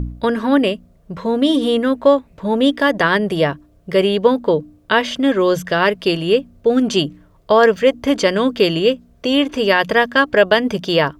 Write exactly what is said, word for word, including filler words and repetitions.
उन्होंने, भूमिहीनों को भूमि का दान दिया, गरीबों को, अश्न रोज़गार के लिए पूंजी, और वृद्धजनों के लिए, तीर्थयात्रा का प्रबंध किया।